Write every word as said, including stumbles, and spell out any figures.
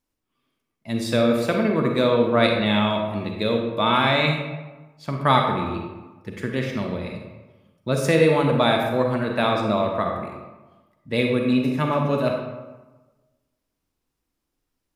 And so if somebody were to go right now and to go buy some property the traditional way, let's say they wanted to buy a four hundred thousand dollar property, they would need to come up with a